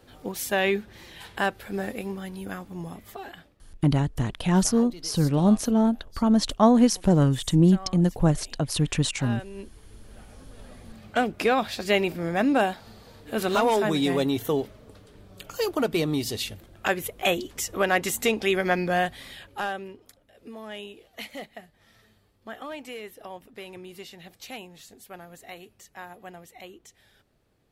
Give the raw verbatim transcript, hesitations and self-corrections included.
Also uh, promoting my new album, Wildfire. And at that castle, Sir Launcelot promised all his fellows to meet in the quest of Sir Tristram. Um, oh gosh, I don't even remember. It was a long time ago. How old were you when you thought, I want to be a musician? I was eight when I distinctly remember um, my my ideas of being a musician have changed since when I was eight. Uh, when I was eight,